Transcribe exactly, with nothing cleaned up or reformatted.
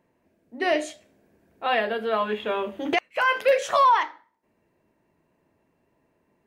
Dus. Oh ja, dat is wel weer zo. Zo heb je school.